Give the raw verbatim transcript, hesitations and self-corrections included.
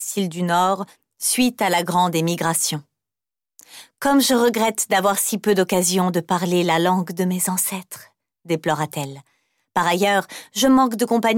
îles du Nord suite à la grande émigration. Comme je regrette d'avoir si peu d'occasion de parler la langue de mes ancêtres, déplora-t-elle. Par ailleurs, je manque de compagnie